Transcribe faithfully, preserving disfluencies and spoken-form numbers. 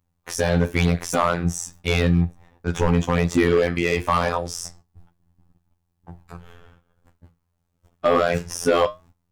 extended the Phoenix Suns in the twenty twenty-two N B A Finals. Alright, so